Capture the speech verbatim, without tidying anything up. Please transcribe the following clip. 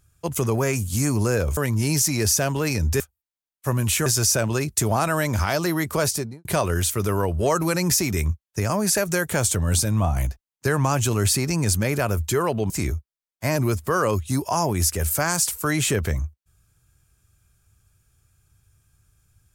for the way you live. Easy assembly and di- from insurance assembly to honoring highly requested new colors for their award-winning seating, they always have their customers in mind. Their modular seating is made out of durable material, and with Burrow, you always get fast, free shipping.